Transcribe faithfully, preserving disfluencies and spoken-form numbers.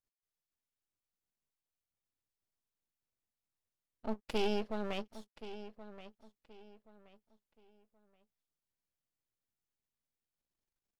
اوكي فهمك. اوكي فهمك. اوكي فهمك. اوكي فهمك.